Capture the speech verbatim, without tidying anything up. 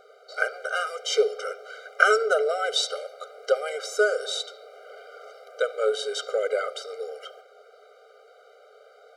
and our children and the livestock die of thirst." Then Moses cried out to the Lord.